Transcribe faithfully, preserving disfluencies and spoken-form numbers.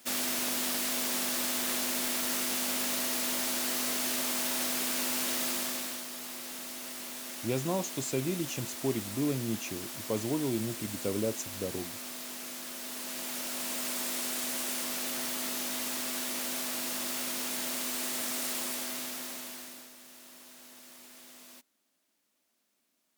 Я знал, что с Савельичем спорить было нечего, и позволил ему приготовляться в дорогу.